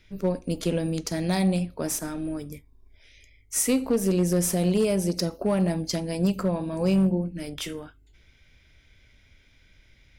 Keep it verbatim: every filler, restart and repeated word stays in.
ni kilomita nane kwa saa moja. Siku zilizosalia zitakuwa na mchanganyiko wa mawingu na jua.